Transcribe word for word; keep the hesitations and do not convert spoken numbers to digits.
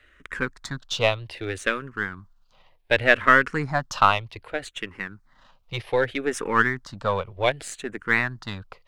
Cook took Jem to his own room, but had hardly had time to question him before he was ordered to go at once to the Grand Duke